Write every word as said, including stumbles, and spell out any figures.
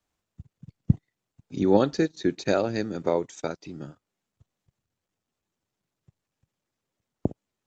He wanted to tell him about Fatima.